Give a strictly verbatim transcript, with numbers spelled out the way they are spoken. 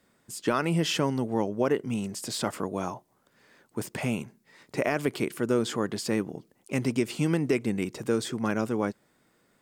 Johnny has shown the world what it means to suffer well, with pain, to advocate for those who are disabled, and to give human dignity to those who might otherwise